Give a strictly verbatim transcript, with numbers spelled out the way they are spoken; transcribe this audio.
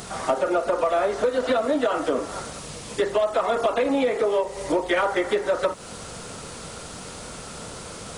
असल नस्ब बड़ा है, इस वजह से हम नहीं जानते हूँ, इस बात का हमें पता ही नहीं है कि वो वो क्या थे, किस नस्ब